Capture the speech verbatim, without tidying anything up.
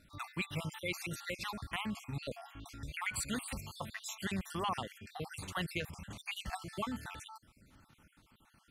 the weekend racing schedule, and more. Your exclusive coverage streams live August twentieth, three oh one thirty.